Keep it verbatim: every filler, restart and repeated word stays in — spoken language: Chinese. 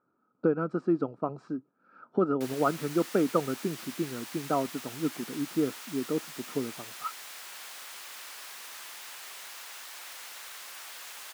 对，那这是一种方式，或者我们完全就被动的定期定额进到这种日股的 E T F 也都是不错的方法。